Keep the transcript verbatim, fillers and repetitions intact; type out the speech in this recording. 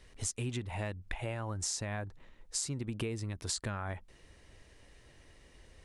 His aged head, pale and sad, seemed to be gazing at the sky.